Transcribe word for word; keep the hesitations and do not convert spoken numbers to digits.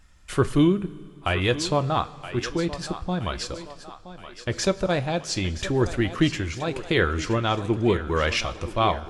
For food, I yet saw not which way to supply myself, except that I had seen two or three creatures like hares run out of the wood where I shot the fowl.